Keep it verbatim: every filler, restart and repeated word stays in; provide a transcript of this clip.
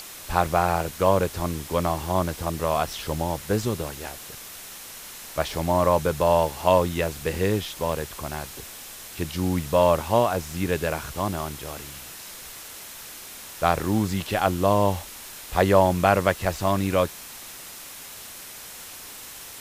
پروردگارتان گناهانتان را از شما بزداید و شما را به باغ‌هایی از بهشت وارد کند که جویبارها از زیر درختان آن جاری است. در روزی که الله پیامبر و کسانی را